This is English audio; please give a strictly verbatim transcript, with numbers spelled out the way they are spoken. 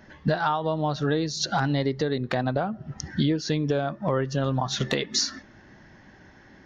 The album was released unedited in Canada, using the original master tapes.